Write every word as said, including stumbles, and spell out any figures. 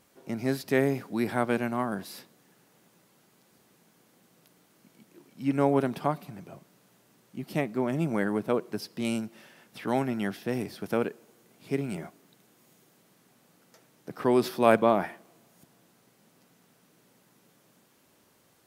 in his day, we have it in ours. You know what I'm talking about. You can't go anywhere without this being thrown in your face, without it hitting you. The crows fly by.